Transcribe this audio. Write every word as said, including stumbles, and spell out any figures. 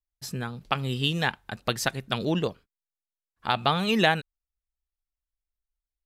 ng panghihina at pagsakit ng ulo, habang ang ilan